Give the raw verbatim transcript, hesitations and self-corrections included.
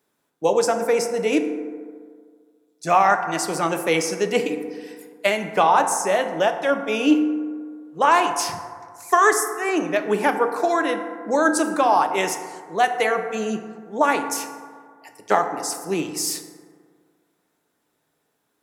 What was on the face of the deep? Darkness was on the face of the deep. And God said, let there be light. First thing that we have recorded words of God is, let there be light. And the darkness flees.